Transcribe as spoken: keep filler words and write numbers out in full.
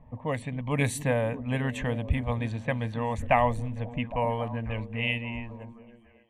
Of course, in the Buddhist uh, literature, the people in these assemblies are always thousands of people, and then there's deities. And